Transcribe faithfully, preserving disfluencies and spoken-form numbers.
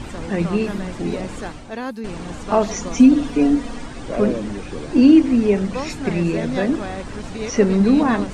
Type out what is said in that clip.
aus tiefem, von ewigem Streben zum nur